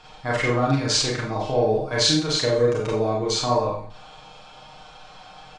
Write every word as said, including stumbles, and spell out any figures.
After running a stick in the hole, I soon discovered that the log was hollow.